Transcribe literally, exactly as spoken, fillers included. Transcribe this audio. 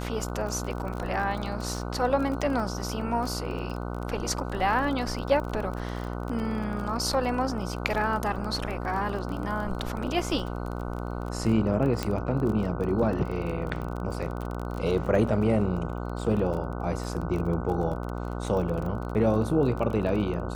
fiestas de cumpleaños. Solamente nos decimos eh, feliz cumpleaños y ya, pero mmm, no solemos ni siquiera darnos regalos ni nada. ¿En tu familia sí? Sí, la verdad que sí, bastante unida, pero igual, eh, no sé, eh, por ahí también suelo a veces sentirme un poco solo, ¿no? Pero supongo que es parte de la vida, no sé.